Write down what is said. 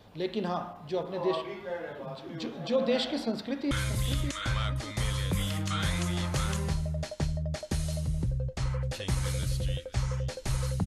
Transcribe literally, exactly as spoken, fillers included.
लेकिन हाँ, जो अपने देश जो, जो देश की संस्कृति संस्कृति